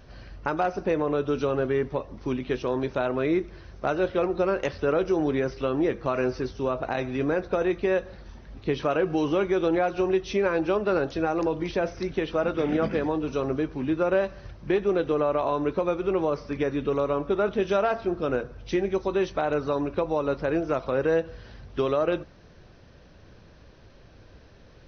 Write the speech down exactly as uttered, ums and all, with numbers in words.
هم بحث پیمان‌های دو جانبه پولی که شما می‌فرمایید، بعضی خیال می‌کنن اختراع جمهوری اسلامی کارنسی سواپ اگریمنت کاری که کشورهای بزرگ دنیا از جمله چین انجام دادن. چین الان ما بیش از سی کشور دنیا پیمان دو جانبه پولی داره، بدون دلار آمریکا و بدون واسطه‌گری دلار آمریکا داره تجارت میکنه. چینی که خودش بر از آمریکا بالاترین ذخایر دلار